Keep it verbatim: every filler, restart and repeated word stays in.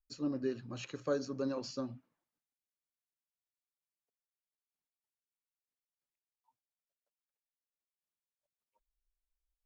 Esse é o nome dele, acho que faz o Daniel San.